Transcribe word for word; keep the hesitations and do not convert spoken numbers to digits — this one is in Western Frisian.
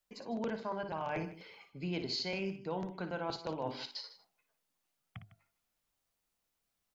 Dit oere fan de dei wie de see donkerder as de loft.